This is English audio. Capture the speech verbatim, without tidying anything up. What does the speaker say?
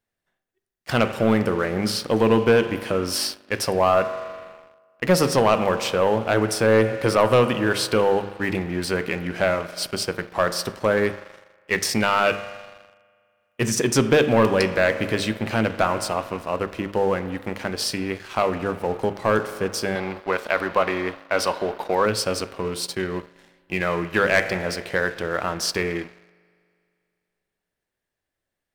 kind of pulling the reins a little bit because it's a lot, I guess it's a lot more chill, I would say, because although that you're still reading music and you have specific parts to play, it's not, it's, it's a bit more laid back because you can kind of bounce off of other people and you can kind of see how your vocal part fits in with everybody as a whole chorus as opposed to, you know, you're acting as a character on stage.